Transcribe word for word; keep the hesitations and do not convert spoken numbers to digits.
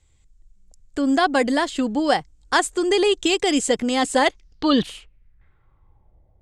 तुं'दा बडला शुभ होऐ। अस तुं'दे लेई केह् करी सकने आं, सर? पुलस